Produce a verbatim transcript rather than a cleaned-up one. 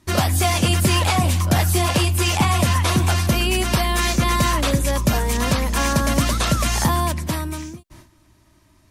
What's your E T A? What's your E T A? A beeping right now, there's a boy on her arm. Up, I'm a